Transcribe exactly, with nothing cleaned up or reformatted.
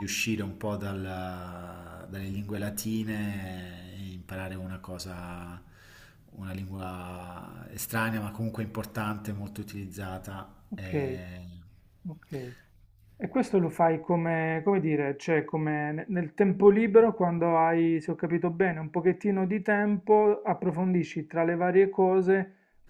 di uscire un po' dal- dalle lingue latine e imparare una cosa, una lingua estranea, ma comunque importante, molto utilizzata. Ok, E- ok. E questo lo fai come, come dire, cioè come ne- nel tempo libero, quando hai, se ho capito bene, un pochettino di tempo, approfondisci tra le varie cose